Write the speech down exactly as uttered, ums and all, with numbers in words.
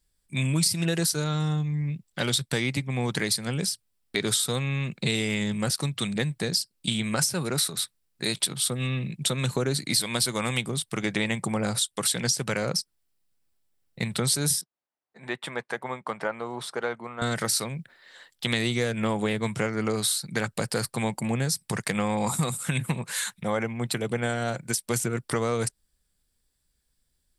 muy similares a, mm, a los espagueti como tradicionales, pero son eh, más contundentes y más sabrosos. De hecho, son, son mejores y son más económicos porque te vienen como las porciones separadas. Entonces, de hecho, me está como encontrando buscar alguna razón que me diga, no, voy a comprar de los, de las pastas como comunes porque no, no, no valen mucho la pena después de haber probado esto.